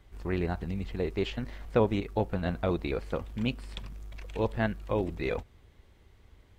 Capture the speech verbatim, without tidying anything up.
It's really not an initialization, so we open an audio. So mix open audio.